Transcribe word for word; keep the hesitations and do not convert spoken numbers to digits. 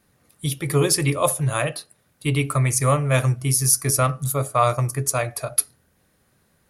Ich begrüße die Offenheit, die die Kommission während dieses gesamten Verfahrens gezeigt hat.